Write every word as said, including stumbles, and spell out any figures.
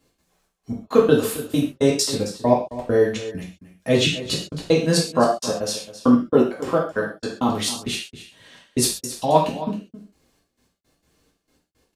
Equipped with a fleet base to its raw journey. As you participate in this process, remember the prayer of the conversation is talking